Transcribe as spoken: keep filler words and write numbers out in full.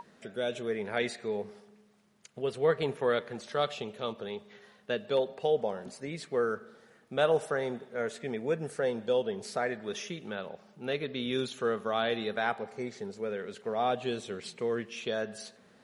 after graduating high school, was working for a construction company that built pole barns. These were metal framed, or excuse me, wooden framed buildings sided with sheet metal. And they could be used for a variety of applications, whether it was garages or storage sheds,